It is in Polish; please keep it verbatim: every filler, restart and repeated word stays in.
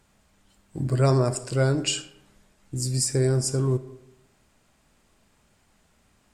Ubrana w trencz, zwisające luty